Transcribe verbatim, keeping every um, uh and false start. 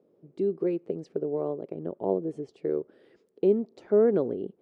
do great things for the world. Like, I know all of this is true. Internally,